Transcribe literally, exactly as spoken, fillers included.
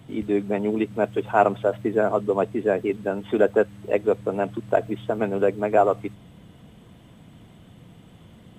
időkben nyúlik, mert hogy háromszáztizenhatban vagy tizenhétben született, exaktan nem tudták visszamenőleg megállapítani.